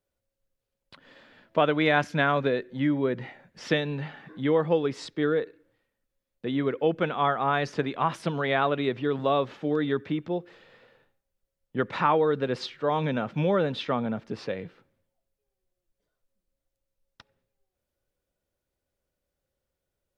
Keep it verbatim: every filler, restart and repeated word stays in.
Father, we ask now that you would send your Holy Spirit, that you would open our eyes to the awesome reality of your love for your people, your power that is strong enough, more than strong enough to save.